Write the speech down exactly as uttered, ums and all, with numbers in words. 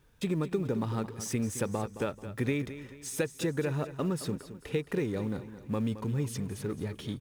ꯁꯤꯒꯤ ꯃꯇꯨꯡꯗ ꯃꯍꯥꯛ ꯁꯤꯡ ꯁꯕꯥꯕꯇ, ꯒ꯭ꯔꯦꯠ ꯁꯇ꯭ꯌꯒ꯭ꯔꯍ ꯑꯃꯁꯨꯡ ꯊꯦꯀ꯭ꯔꯦ ꯌꯥꯎꯅ ꯃꯃꯤ ꯀꯨꯝꯍꯩꯁꯤꯡꯗ ꯁꯔꯨꯛ ꯌꯥꯈꯤ꯫